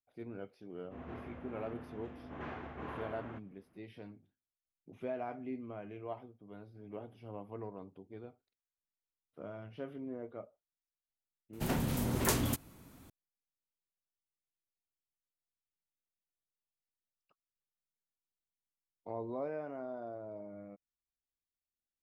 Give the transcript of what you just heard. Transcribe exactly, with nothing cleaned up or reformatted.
كتير من الاكس، وفي كل العاب اكس بوكس، وفي العاب من بلاي ستيشن، وفي العاب ليه ما ليه لوحده بتبقى نازله لوحده شبه فالورانت وكده. فانا شايف ان ك... مم. والله انا